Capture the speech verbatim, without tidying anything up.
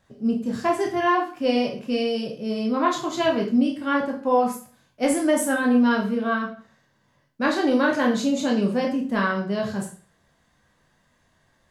מתייחסת אליו כממש חושבת, מי יקרא את הפוסט, איזה מסר אני מעבירה. מה שאני אומרת לאנשים שאני עובדת איתם דרך